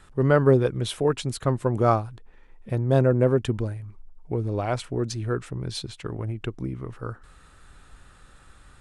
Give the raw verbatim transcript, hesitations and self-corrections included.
Remember that misfortunes come from God, and men are never to blame," were the last words he heard from his sister when he took leave of her.